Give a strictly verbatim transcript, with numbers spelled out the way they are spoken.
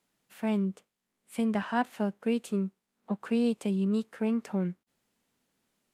friend, send a heartfelt greeting, or create a unique ringtone.